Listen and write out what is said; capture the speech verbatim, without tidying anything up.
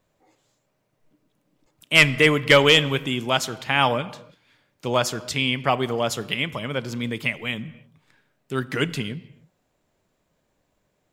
And they would go in with the lesser talent, the lesser team, probably the lesser game plan, but that doesn't mean they can't win. They're a good team.